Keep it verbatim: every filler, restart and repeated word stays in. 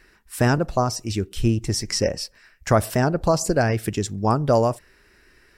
Founder Plus is your key to success. Try Founder Plus today for just one dollar.